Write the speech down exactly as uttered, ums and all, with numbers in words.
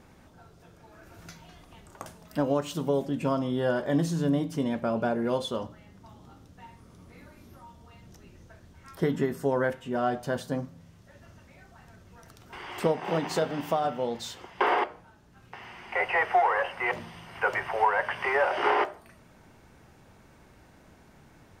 And watch the voltage on the, uh, and this is an eighteen amp hour battery also. K J four F G I testing. twelve point seven five volts. K J four S D W four X D S.